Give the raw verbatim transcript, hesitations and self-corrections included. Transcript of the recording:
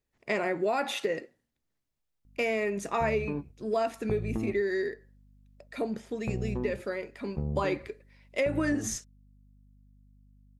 and I watched it, and I left the movie theater completely different. Com like it was